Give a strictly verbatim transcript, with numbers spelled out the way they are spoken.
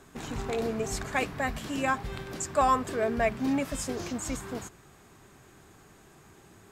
She's been in this crate back here. It's gone through a magnificent consistency.